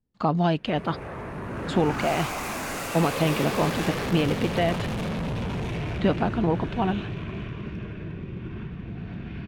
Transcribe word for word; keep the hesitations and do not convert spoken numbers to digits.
on vaikeata sulkea omat henkilökohtaiset mielipiteet työpaikan ulkopuolelle.